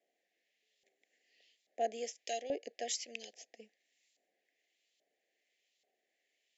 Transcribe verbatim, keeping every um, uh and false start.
подъезд второй этаж семнадцатый